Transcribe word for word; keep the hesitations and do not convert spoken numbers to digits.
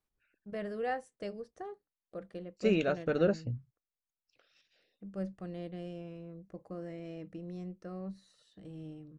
¿Verduras te gusta? Porque le puedes Sí, las poner verduras sí. también, le puedes poner eh, un poco de pimientos, eh,